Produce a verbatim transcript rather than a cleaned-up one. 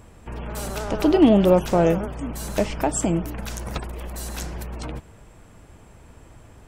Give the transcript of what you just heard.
Tá todo mundo lá fora. Vai ficar assim.